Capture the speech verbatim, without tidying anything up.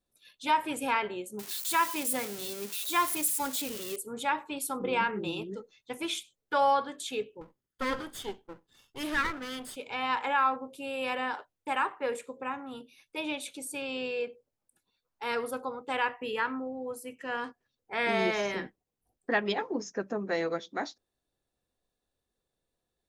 Já fiz realismo, já fiz anime, já fiz fontilismo, já fiz sombreamento, uhum. já fiz todo tipo, todo tipo. E realmente é, era algo que era terapêutico para mim. Tem gente que se é, usa como terapia a música. É... Isso. Para mim é a música também, eu gosto bastante.